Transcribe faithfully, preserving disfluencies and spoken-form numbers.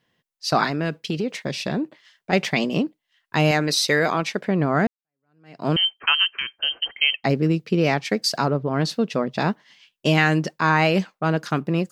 So I'm a pediatrician by training. I am a serial entrepreneur. I run my own Ivy League Pediatrics out of Lawrenceville, Georgia. And I run a company